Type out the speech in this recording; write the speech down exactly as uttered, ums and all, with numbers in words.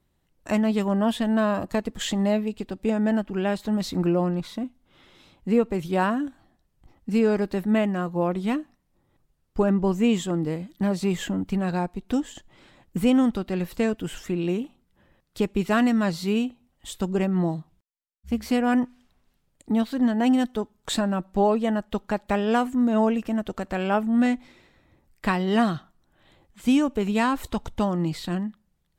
ένα γεγονός, ένα, κάτι που συνέβη και το οποίο εμένα τουλάχιστον με συγκλώνησε. Δύο παιδιά, δύο ερωτευμένα αγόρια που εμποδίζονται να ζήσουν την αγάπη τους, δίνουν το τελευταίο τους φιλί και πηδάνε μαζί στον γκρεμό. Δεν ξέρω αν νιώθω την ανάγκη να το ξαναπώ για να το καταλάβουμε όλοι και να το καταλάβουμε καλά. Δύο παιδιά αυτοκτόνησαν